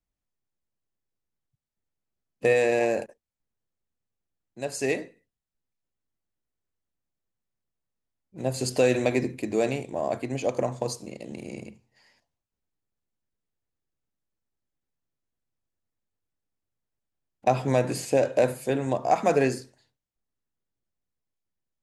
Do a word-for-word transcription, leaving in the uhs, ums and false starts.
آه نفس ايه؟ نفس ستايل ماجد الكدواني، ما هو اكيد مش اكرم حسني يعني. احمد السقا في فيلم احمد رزق.